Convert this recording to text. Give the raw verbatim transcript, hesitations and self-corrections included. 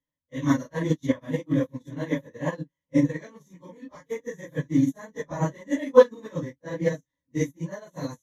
El mandatario chiapaneco y la funcionaria federal entregaron cinco mil paquetes de fertilizante para atender el buen número de hectáreas destinadas a la